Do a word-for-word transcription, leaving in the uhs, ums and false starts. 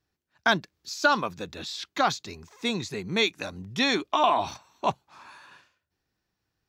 And some of the disgusting things they make them do. Oh!